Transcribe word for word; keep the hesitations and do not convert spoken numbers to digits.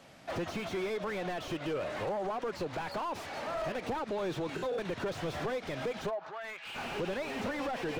to Chi Chi Avery, and that should do it. Oral Roberts will back off, and the Cowboys will go into Christmas break in Big twelve play with an eight and three record.